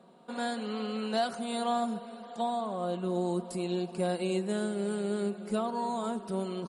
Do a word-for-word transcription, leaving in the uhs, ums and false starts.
النخرة قالوا تلك إذا كرة